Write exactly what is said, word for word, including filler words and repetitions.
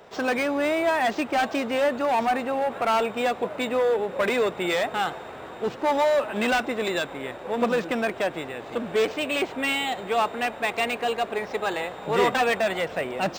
लगे हुए हैं या ऐसी क्या चीज है जो हमारी जो वो पराल की या कुट्टी जो पड़ी होती है, हाँ, उसको वो निलाती चली जाती है, वो मतलब इसके अंदर क्या चीज है? तो बेसिकली इसमें जो अपने मैकेनिकल का प्रिंसिपल है वो रोटावेटर जैसा ही है। अच्छा।